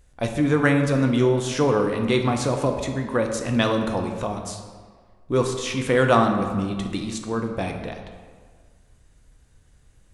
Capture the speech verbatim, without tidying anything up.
I threw the reins on the mule's shoulder and gave myself up to regrets and melancholy thoughts, whilst she fared on with me to the eastward of Baghdad.